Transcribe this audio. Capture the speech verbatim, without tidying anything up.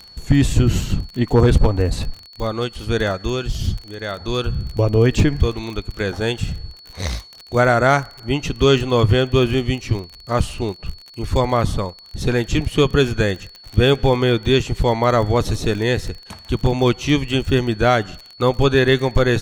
ofícios e correspondência. Boa noite, os vereadores, vereadora. Boa noite. Todo mundo aqui presente. Guarará, vinte e dois de novembro de dois mil e vinte e um. Assunto: informação. Excelentíssimo senhor presidente, venho por meio deste informar a vossa excelência que por motivo de enfermidade não poderei comparecer